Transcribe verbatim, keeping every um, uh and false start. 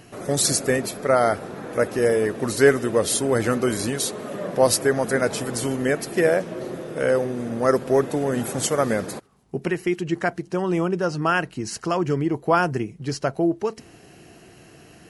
consistente para para que o Cruzeiro do Iguaçu, a região de Dois Vizinhos, possa ter uma alternativa de desenvolvimento que é, é um aeroporto em funcionamento. O prefeito de Capitão Leônidas Marques, Claudio Miro Quadri, destacou o potencial